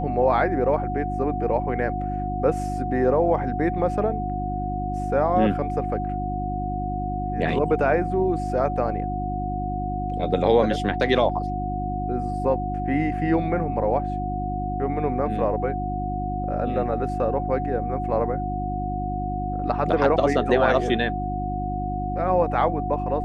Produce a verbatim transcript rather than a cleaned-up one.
هو عادي بيروح البيت، الظابط بيروح وينام، بس بيروح البيت مثلا الساعة مم. خمسة الفجر، يعني الظابط عايزه الساعة تمانية. ده اللي هو مش محتاج يروح اصلا. بالظبط. في في يوم منهم ما روحش، في يوم منهم نام في مم. العربية، قال لي مم. انا لسه اروح واجي انام في العربية لحد ده ما حد يروح اصلا تلاقيه ما هو يعرفش ينام. لا هو اتعود بقى خلاص.